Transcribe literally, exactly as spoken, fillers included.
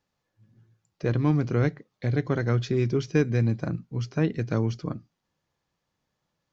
Termometroek errekorrak hautsi dituzte denetan, uztai eta abuztuan.